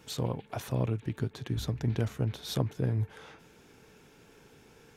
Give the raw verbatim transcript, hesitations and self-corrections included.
So I thought it'd be good to do something different, something